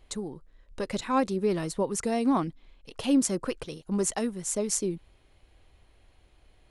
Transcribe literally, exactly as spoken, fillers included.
tall, but could hardly realise what was going on. It came so quickly and was over so soon.